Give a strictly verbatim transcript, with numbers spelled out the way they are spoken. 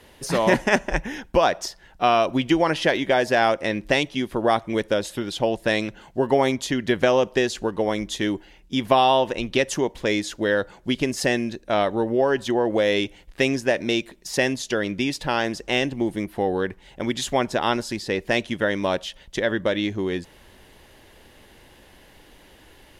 So, but uh, we do want to shout you guys out and thank you for rocking with us through this whole thing. We're going to develop this. We're going to evolve and get to a place where we can send uh, rewards your way, things that make sense during these times and moving forward. And we just want to honestly say thank you very much to everybody who is